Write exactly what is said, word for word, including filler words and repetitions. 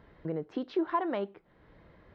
I'm going to teach you how to make